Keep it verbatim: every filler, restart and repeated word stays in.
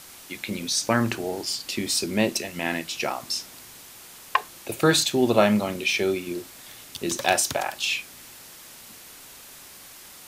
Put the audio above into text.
you can use Slurm tools to submit and manage jobs. The first tool that I'm going to show you is S batch.